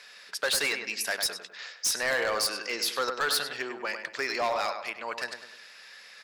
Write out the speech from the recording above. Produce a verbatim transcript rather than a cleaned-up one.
especially in these types of scenarios, is, is for the person who went completely all out, paid no attention